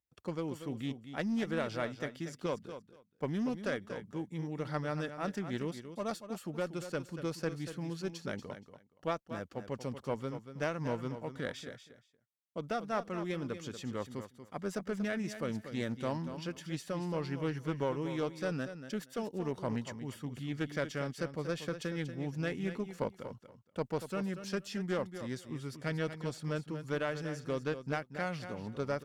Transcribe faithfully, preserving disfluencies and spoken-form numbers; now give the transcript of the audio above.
dodatkowe usługi, ani nie wyrażali takiej zgody. Pomimo tego był im uruchamiany antywirus oraz usługa dostępu do serwisu muzycznego, płatne po początkowym, darmowym okresie. Od dawna apelujemy do przedsiębiorców, aby zapewniali swoim klientom rzeczywistą możliwość wyboru i oceny, czy chcą uruchomić usługi wykraczające poza świadczenie główne i jego kwotę. To po stronie przedsiębiorcy jest uzyskanie od konsumentów wyraźnej zgody na każdą dodatkową